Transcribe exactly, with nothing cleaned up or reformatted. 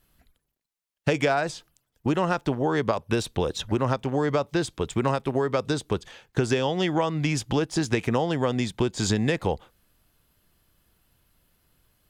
Hey, guys, we don't have to worry about this blitz. We don't have to worry about this blitz. We don't have to worry about this blitz because they only run these blitzes. They can only run these blitzes in nickel.